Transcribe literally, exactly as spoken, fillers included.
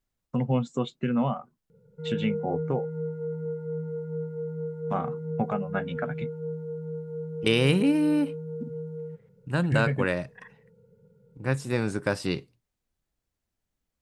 その本質を知ってるのは主人公と、まあ、他の何人かだけ。ええー、なんだこれ。ガチで難しい。